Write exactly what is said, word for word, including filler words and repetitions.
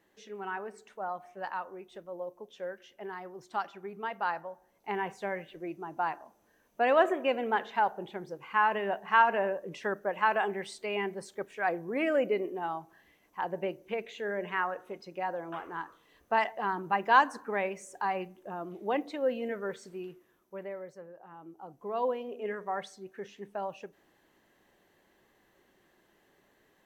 When I was twelve for the outreach of a local church, and I was taught to read my Bible, and I started to read my Bible. But I wasn't given much help in terms of how to how to interpret, how to understand the scripture. I really didn't know how the big picture and how it fit together and whatnot. But um, by God's grace, I um, went to a university where there was a, um, a growing InterVarsity Christian Fellowship.